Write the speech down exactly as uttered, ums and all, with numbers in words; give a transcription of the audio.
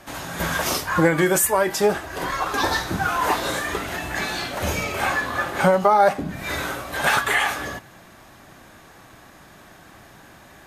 We're gonna do this slide too. All right, bye.